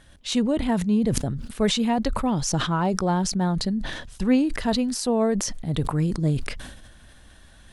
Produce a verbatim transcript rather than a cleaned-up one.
She would have need of them, for she had to cross a high glass mountain, three cutting swords, and a great lake.